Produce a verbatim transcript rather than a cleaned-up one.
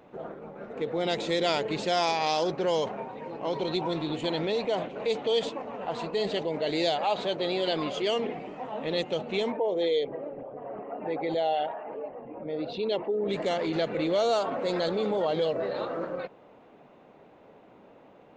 que pueden acceder a quizá a otro, a otro tipo de instituciones médicas. Esto es asistencia con calidad. A S E ha tenido la misión en estos tiempos de, de que la medicina pública y la privada tenga el mismo valor.